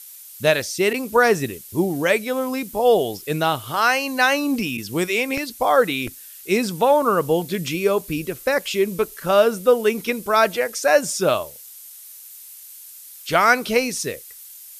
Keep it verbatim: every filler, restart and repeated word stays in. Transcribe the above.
that a sitting president who regularly polls in the high nineties within his party is vulnerable to G O P defection because the Lincoln Project says so. John Kasich,